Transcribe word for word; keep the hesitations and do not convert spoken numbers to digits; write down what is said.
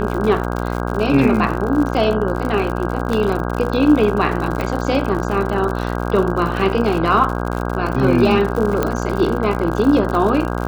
Chủ nhật. Nếu ừ. như mà bạn muốn xem được cái này thì tất nhiên là cái chuyến đi bạn bạn phải sắp xếp làm sao cho trùng vào hai cái ngày đó, và thời ừ. gian phun lửa sẽ diễn ra từ chín giờ tối